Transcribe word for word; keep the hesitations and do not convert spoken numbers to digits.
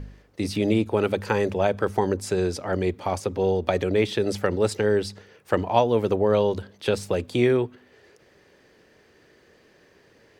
These unique, one-of-a-kind live performances are made possible by donations from listeners from all over the world, just like you.